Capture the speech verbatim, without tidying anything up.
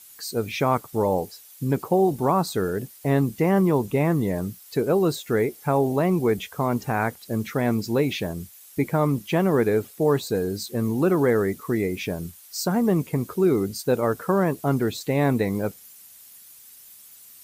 of Jacques Brault, Nicole Brossard, and Daniel Gagnon to illustrate how language contact and translation become generative forces in literary creation. Simon concludes that our current understanding of